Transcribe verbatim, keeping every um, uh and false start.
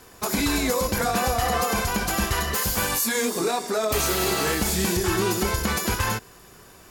Ryoka, sur la plage des îles.